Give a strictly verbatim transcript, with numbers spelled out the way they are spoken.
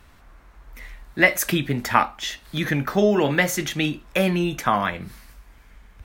Let's keep in touch. You can call or message me anytime.